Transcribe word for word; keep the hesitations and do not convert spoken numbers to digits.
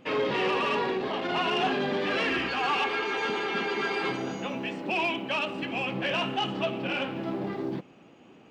Non vi sfugga, Simone, te la nasconde.